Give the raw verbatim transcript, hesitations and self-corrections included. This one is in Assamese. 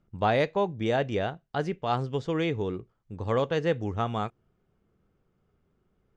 বায়েকক বিয়া দিয়া আজি পাঁচ বছৰেই হল ঘৰতে যে বুঢ়া মাক